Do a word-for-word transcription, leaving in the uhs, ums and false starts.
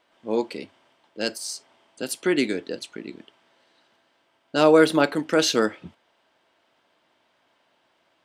Okay, that's that's pretty good. That's pretty good. Now where's my compressor?